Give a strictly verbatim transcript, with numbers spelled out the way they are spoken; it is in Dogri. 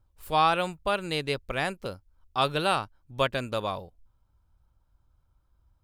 फार्म भरने दे परैंत्त 'अगला' बटन दबाओ।